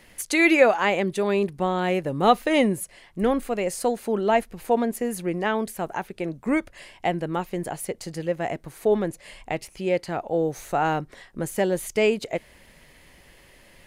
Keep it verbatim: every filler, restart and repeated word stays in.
Studio, I am joined by the Muffins, known for their soulful live performances, renowned South African group, and the Muffins are set to deliver a performance at Theatre of uh, Marcellus Stage at